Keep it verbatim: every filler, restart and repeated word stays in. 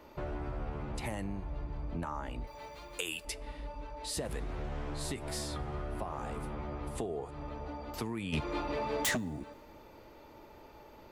ten, nine, eight, seven, six, five, four, three, two,